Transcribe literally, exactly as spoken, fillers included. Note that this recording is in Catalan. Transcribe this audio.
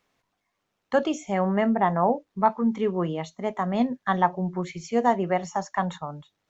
Tot i ser un membre nou, va contribuir estretament en la composició de diverses cançons.